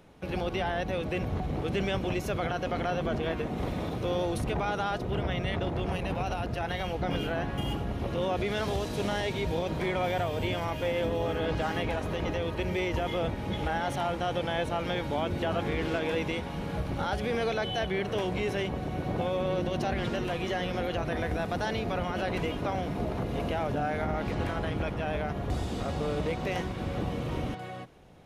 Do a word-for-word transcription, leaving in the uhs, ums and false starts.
मोदी आए थे उस दिन उस दिन भी हम पुलिस से पकड़ाते पकड़ाते बच गए थे। तो उसके बाद आज पूरे महीने दो दो महीने बाद आज जाने का मौका मिल रहा है। तो अभी मैंने बहुत सुना है कि बहुत भीड़ वगैरह हो रही है वहाँ पे और जाने के रास्ते नहीं थे। उस दिन भी जब नया साल था तो नए साल में भी बहुत ज़्यादा भीड़ लग रही थी। आज भी मेरे को लगता है भीड़ तो होगी सही, तो दो चार घंटे लग ही जाएंगे मेरे को जहाँ तक लगता है। पता नहीं, पर वहाँ जाके देखता हूँ कि क्या हो जाएगा, कितना टाइम लग जाएगा, अब देखते हैं।